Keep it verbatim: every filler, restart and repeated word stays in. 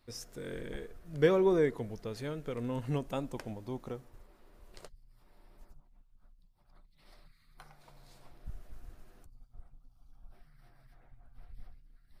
Este, veo algo de computación, pero no, no tanto como tú, creo.